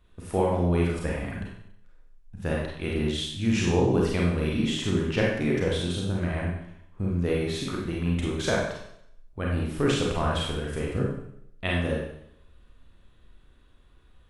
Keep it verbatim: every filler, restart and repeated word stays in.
the formal wave of the hand, that it is usual with young ladies to reject the addresses of the man whom they secretly mean to accept when he first applies for their favor, and that